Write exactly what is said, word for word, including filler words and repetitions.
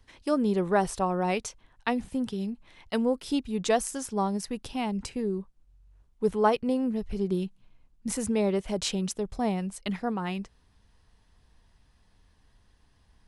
You'll need a rest, all right, I'm thinking, and we'll keep you just as long as we can, too." With lightning rapidity, Missus Meredith had changed their plans in her mind.